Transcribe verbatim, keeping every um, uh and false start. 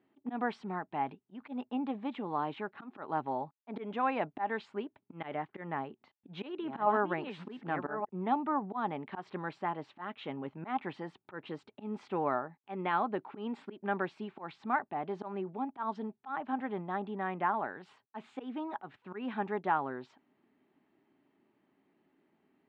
Number Smart Bed, you can individualize your comfort level and enjoy a better sleep night after night. J D yeah, Power ranks Sleep Number number one in customer satisfaction with mattresses purchased in-store. And now the Queen Sleep Number C four Smart Bed is only one thousand five hundred ninety-nine dollars, a saving of three hundred dollars.